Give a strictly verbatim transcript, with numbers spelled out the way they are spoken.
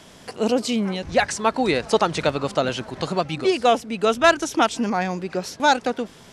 Rodzinnie. Jak smakuje? Co tam ciekawego w talerzyku? To chyba bigos. Bigos, bigos. Bardzo smaczny mają bigos. Warto tu